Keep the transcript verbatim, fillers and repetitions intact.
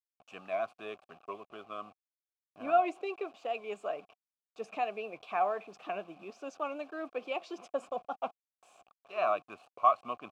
gymnastics, ventriloquism. You know. always think of Shaggy as like just kind of being the coward who's kind of the useless one in the group, but he actually does a lot. Yeah, like this pot-smoking